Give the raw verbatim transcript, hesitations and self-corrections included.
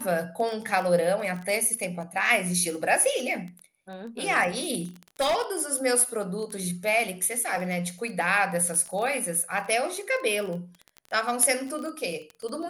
com calorão e até esse tempo atrás, estilo Brasília. Uhum. E aí, todos os meus produtos de pele, que você sabe, né? De cuidado, essas coisas, até os de cabelo, estavam sendo tudo o quê? Tudo